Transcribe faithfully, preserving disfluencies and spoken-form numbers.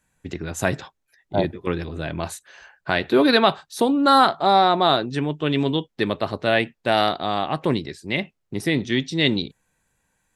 見てくださいというところでございます。はい。はい、というわけで、まあ、そんな、あまあ、地元に戻ってまた働いたあ後にですね、にせんじゅういちねんに